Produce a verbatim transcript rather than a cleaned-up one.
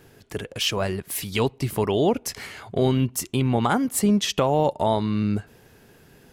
der Joel Fiotti vor Ort. Und im Moment sind da am